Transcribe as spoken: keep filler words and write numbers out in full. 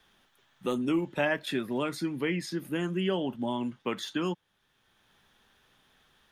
The new patch is less invasive than the old one, but still